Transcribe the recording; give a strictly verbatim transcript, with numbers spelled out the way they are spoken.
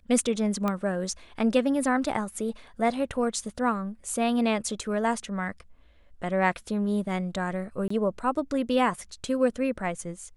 Mister Dinsmore rose, and giving his arm to Elsie, led her towards the throng, saying in answer to her last remark, "Better act through me then, daughter, or you will probably be asked two or three prices."